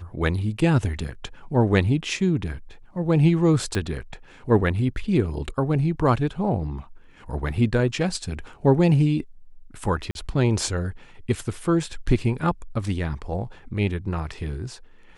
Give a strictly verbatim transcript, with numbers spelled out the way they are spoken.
when he gathered it, or when he chewed it, or when he roasted it, or when he peeled, or when he brought it home, or when he digested, or when he... For 'tis plain, sir, if the first picking up of the apple made it not his,